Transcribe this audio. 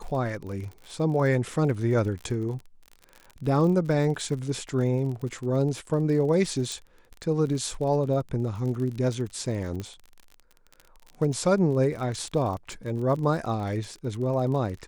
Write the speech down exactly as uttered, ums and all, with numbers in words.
quietly, some way in front of the other two, down the banks of the stream which runs from the oasis till it is swallowed up in the hungry desert sands, when suddenly I stopped and rubbed my eyes as well I might.